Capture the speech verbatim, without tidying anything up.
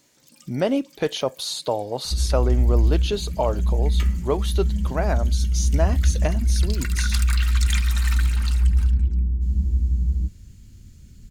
Many pitch-up stalls selling religious articles, roasted grams, snacks and sweets.